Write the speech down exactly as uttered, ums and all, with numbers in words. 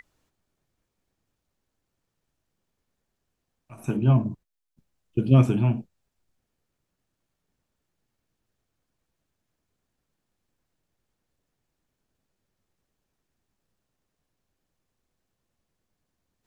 Ah, c'est bien, c'est bien, c'est bien.